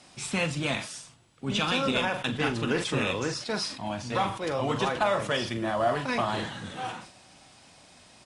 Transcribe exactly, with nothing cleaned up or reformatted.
He says yes, which you I did, and that's what literal. It says. It's just oh, I see. roughly on oh, we're just right paraphrasing place. now, are we? Fine.